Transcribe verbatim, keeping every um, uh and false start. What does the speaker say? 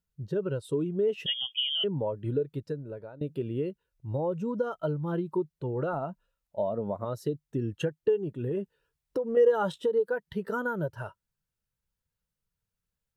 जब रसोई में शैली में मॉड्यूलर किचन लगाने के लिए मौजूदा अलमारी को तोड़ा और वहाँ से तिलचट्टे निकले तो मेरे आश्चर्य का ठिकाना न था।